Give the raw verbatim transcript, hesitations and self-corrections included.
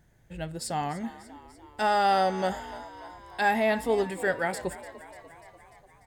of the song. Um, a handful of different Rascal